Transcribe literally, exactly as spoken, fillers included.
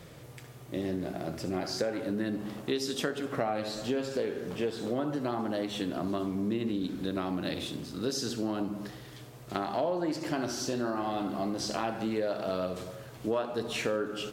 in uh, tonight's study. And then it's the Church of Christ, just a, just one denomination among many denominations. This is one. Uh, all of these kind of center on on this idea of what the church